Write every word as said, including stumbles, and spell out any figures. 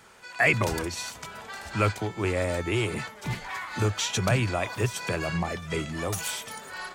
Hey, boys. Look what we had here. Looks to me like this fella might be lost.